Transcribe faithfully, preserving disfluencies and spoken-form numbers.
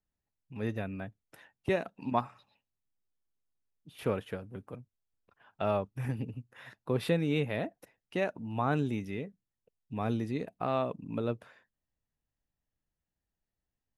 मुझे जानना है क्या मा श्योर श्योर बिल्कुल। क्वेश्चन ये है, क्या मान लीजिए, मान लीजिए आ, मतलब